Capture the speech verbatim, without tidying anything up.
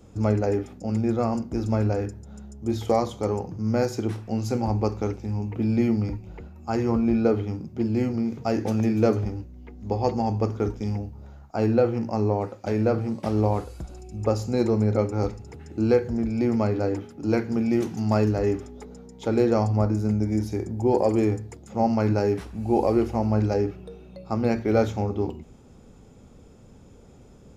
My life, only Ram is my life. विश्वास करो, मैं सिर्फ उनसे मोहब्बत करती हूँ। Believe me I only love him, believe me I only love him. बहुत मोहब्बत करती हूँ। I love him a lot, I love him a lot. बसने दो मेरा घर, let me live my life, let me live my life. चले जाओ हमारी ज़िंदगी से, go away from my life, go away from my life. हमें अकेला छोड़ दो।